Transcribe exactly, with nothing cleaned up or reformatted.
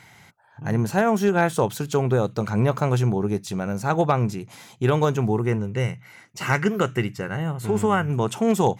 아니면 사형 수익을 할 수 없을 정도의 어떤 강력한 것이 모르겠지만은 사고 방지 이런 건 좀 모르겠는데 작은 것들 있잖아요. 소소한 뭐 청소